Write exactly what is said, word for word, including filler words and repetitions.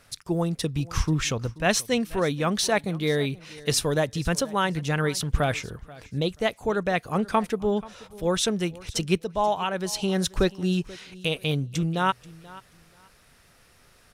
going to be crucial. The best thing for a young secondary is for that defensive line to generate some pressure. Make that quarterback uncomfortable, force him to, to get the ball out of his hands quickly, and, and do not